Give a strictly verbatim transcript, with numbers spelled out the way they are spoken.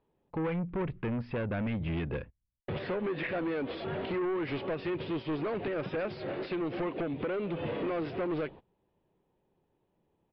Com a importância da medida. São medicamentos que hoje os pacientes do SUS não têm acesso. Se não for comprando, nós estamos aqui.